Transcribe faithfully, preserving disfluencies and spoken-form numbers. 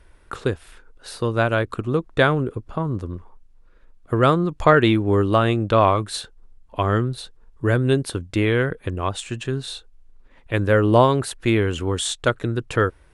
cliff so that I could look down upon them. Around the party were lying dogs, arms, remnants of deer and ostriches, and their long spears were stuck in the turf.